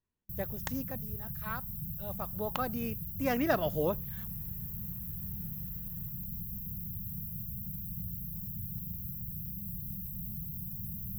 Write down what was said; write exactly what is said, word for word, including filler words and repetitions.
จากุซซี่ก็ดีนะครับเออฝักบัวก็ดีเตียงนี่แบบโอ้โห